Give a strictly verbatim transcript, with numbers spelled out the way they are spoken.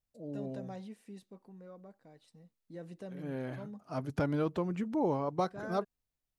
Então tá O, mais difícil pra comer o abacate, né? E a vitamina, tu é, toma? a vitamina eu tomo de boa. Abaca, na- Cara,